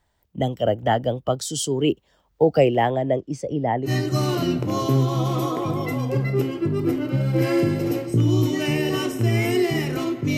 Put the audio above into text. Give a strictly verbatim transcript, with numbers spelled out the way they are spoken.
ng karagdagang pagsusuri o kailangan ng isailalim.